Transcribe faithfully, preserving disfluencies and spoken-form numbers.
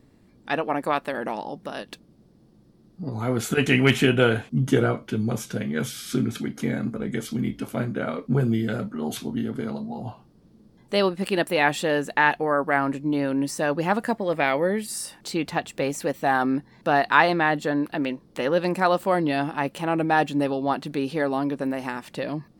I don't want to go out there at all, but... Well, I was thinking we should uh, get out to Mustang as soon as we can, but I guess we need to find out when the uh, bills will be available. They will be picking up the ashes at or around noon, so we have a couple of hours to touch base with them. But I imagine, I mean, they live in California. I cannot imagine they will want to be here longer than they have to.